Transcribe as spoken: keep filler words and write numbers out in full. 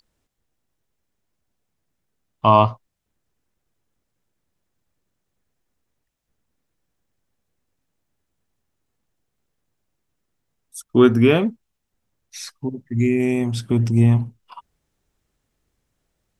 اه. سكويد جيم. سكويد جيم سكويد جيم.